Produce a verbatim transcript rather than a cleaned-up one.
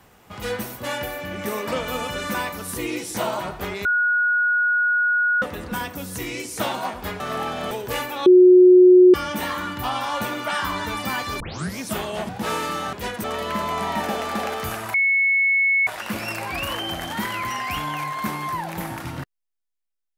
Your love is like a seesaw, baby. Love is like a seesaw. Going all around, all around. It's like a seesaw.